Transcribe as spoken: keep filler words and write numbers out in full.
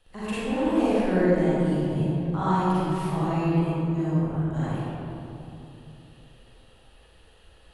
After what I had heard that evening, I confided in no one, buddy.